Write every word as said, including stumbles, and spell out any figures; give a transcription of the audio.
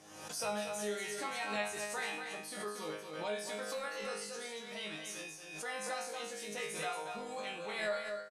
Summit series. Coming up next is Fran from Superfluid. What is Superfluid? It does streaming payments. And Fran's got some interesting takes about who and where